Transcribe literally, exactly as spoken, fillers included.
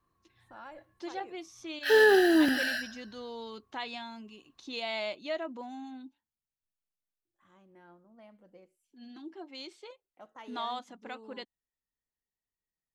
Sai, tu já visse aquele vídeo do Taeyang que é Yorobun? Ai, não, não lembro desse. Nunca visse? É o Taeyang Nossa, do... procura